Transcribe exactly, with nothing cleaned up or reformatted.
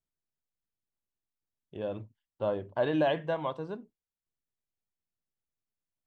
يلا. طيب هل اللاعب ده معتزل؟